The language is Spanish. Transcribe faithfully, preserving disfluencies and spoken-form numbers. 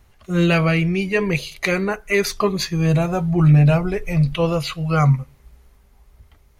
La vainilla mexicana es considerada vulnerable en toda su gama.